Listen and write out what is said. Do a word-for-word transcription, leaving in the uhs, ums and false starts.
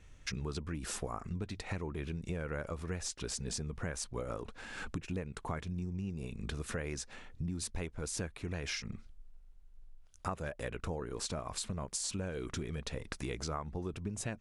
was a brief one, but it heralded an era of restlessness in the press world, which lent quite a new meaning to the phrase newspaper circulation. Other editorial staffs were not slow to imitate the example that had been set